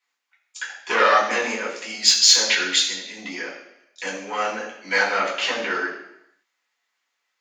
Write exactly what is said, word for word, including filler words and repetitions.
There are many of these centers in India, and one Manav Kender